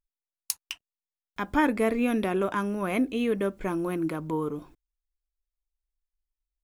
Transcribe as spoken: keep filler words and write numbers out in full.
apar gariyo ndalo ang'wen iyudo prang'wen gaboro.